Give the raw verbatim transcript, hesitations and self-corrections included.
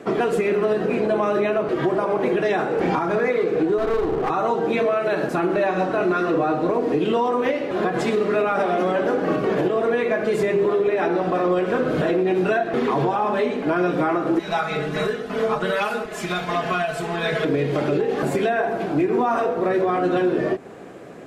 மக்கள் சேர்வதற்கு இந்த மாதிரியான போட்டா போட்டி கிடையாது. ஆகவே இது ஒரு ஆரோக்கியமான சண்டையாகத்தான் நாங்கள் பார்க்கிறோம். எல்லோருமே கட்சி உறுப்பினராக வர வேண்டும், எல்லோருமே கட்சி செயற்குழுவிலே அங்கம் பெற வேண்டும் என்கின்ற அவாவை நாங்கள் காணக்கூடியதாக இருக்கிறது. அதனால் சில குழப்ப சூழ்நிலைகள் ஏற்பட்டது, சில நிர்வாக குறைபாடுகள்